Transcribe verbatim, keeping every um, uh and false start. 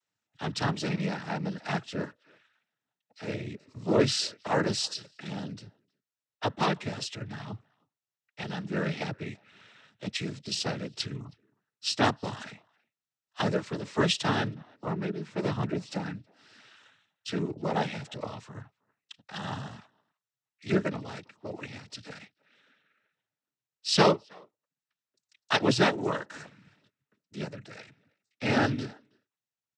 I'm Tom Zania. I'm an actor, a voice artist, and a podcaster now. And I'm very happy that you've decided to stop by, either for the first time or maybe for the hundredth time, to what I have to offer. Uh, you're going to like what we have today. So, I was at work the other day, and